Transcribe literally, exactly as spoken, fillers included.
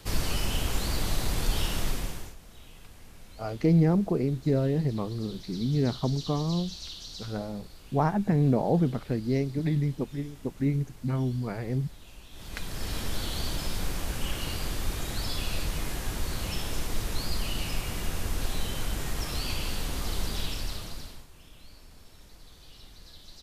Ở cái nhóm của em chơi á, thì mọi người kiểu như là không có gọi là quá năng nổ về mặt thời gian, kiểu đi liên tục đi liên tục đi liên tục đâu mà em.